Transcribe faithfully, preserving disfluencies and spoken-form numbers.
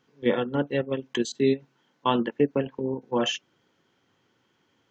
We are not able to see all the people who watched.